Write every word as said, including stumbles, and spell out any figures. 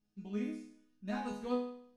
Beliefs. Now let's go